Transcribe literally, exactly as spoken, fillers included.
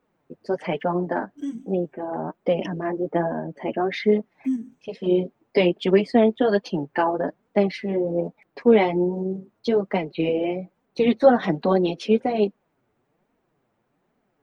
做彩妆的，嗯，那个对阿玛尼的彩妆师，嗯，其实对职位虽然做的挺高的，但是突然就感觉就是做了很多年，其实在